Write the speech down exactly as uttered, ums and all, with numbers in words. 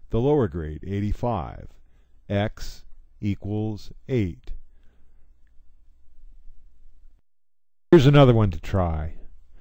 the lower grade, eighty-five. X equals eight. Here's another one to try.